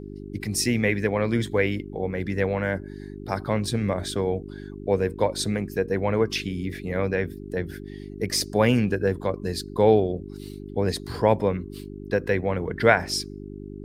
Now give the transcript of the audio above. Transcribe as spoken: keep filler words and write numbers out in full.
you can see maybe they want to lose weight, or maybe they want to pack on some muscle, or they've got something that they want to achieve. You know, they've they've explained that they've got this goal or this problem that they want to address.